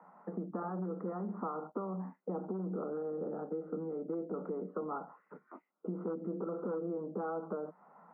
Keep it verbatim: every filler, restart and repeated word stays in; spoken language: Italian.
che hai fatto, e appunto eh, adesso mi hai detto che insomma ti sei piuttosto orientata